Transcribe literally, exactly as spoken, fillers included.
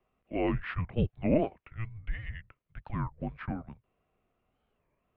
I should hope not, indeed, declared one Sherman.